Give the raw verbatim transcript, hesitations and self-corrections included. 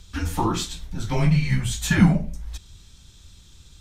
First is going to use two